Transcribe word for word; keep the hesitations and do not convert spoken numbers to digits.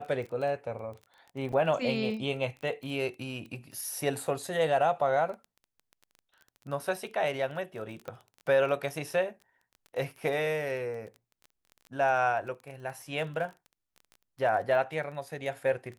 película de terror. Y bueno, en, Sí. y en este, y, y, y si el sol se llegara a apagar, no sé si caerían meteoritos, pero lo que sí sé es que la, lo que es la siembra, ya, ya la tierra no sería fértil